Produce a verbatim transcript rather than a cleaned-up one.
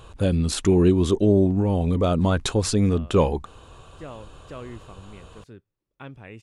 then the story was all wrong about my tossing the dog. 教教育方面就是安排